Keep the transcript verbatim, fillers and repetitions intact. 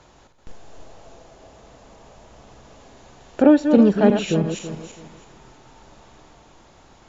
Просто не хочу.